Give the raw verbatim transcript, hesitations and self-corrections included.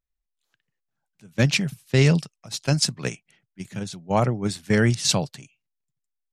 The venture failed ostensibly because the water was very salty.